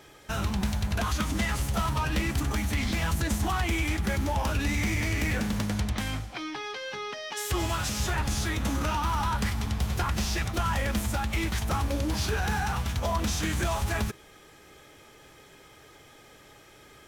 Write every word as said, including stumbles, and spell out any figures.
Даже вместо молитвы диезы свои бемоли. Сумасшедший дурак, так считается, и к тому же он живет.